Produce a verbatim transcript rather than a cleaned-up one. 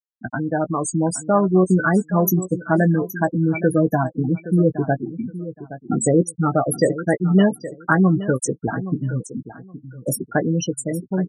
Nach Angaben aus Moskau wurden eintausend ukrainische Soldaten in Kiew übergeben. Man selbst habe aus der Ukraine einundvierzig Leichen erhalten. Das ukrainische Zentrum